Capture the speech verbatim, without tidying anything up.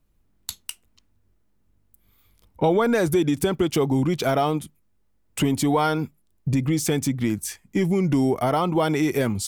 On Wednesday, the temperature go reach around twenty-one degrees centigrade, even though around one a m